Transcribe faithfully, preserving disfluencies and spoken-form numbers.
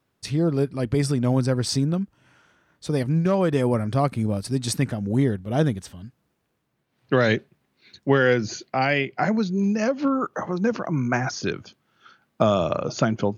here, like basically no one's ever seen them. So they have no idea what I'm talking about. So they just think I'm weird, but I think it's fun. Right. Whereas I, I was never, I was never a massive uh, Seinfeld